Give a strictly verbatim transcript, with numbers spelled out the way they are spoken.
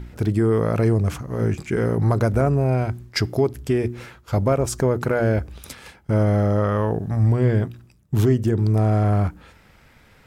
районов Магадана, Чукотки, Хабаровского края. Мы выйдем на